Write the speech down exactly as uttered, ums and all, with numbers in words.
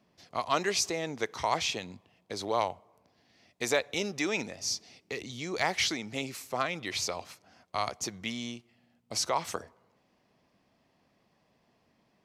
Uh, understand the caution as well, is that in doing this, it, you actually may find yourself uh, to be a scoffer.